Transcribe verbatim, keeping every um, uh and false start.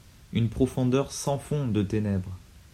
Une profondeur sans fond de ténèbres.